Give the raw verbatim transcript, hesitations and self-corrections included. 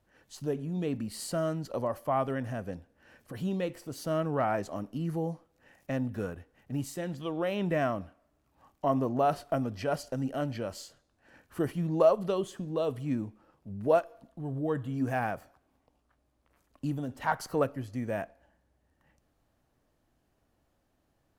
so that you may be sons of our Father in heaven. For he makes the sun rise on evil and good, and he sends the rain down on the lust, on the just and the unjust. For if you love those who love you, what reward do you have? Even the tax collectors do that.